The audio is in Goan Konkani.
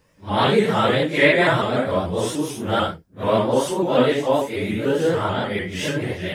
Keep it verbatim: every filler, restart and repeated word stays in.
मागीर हांवें केप्यां हांगा डॉन बॉस्को स्कुलांत don Bosco college of agriculture हांगा एडमिशन घेतलें.